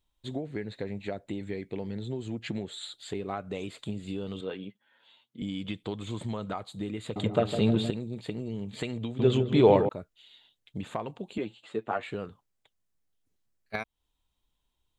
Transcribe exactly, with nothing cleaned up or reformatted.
governos que a gente já teve aí, pelo menos nos últimos, sei lá, dez, quinze anos aí, e de todos os mandatos dele, esse aqui tá sendo, sem, sem, sem dúvidas, o pior, cara. Me fala um pouquinho aí, o que você tá achando?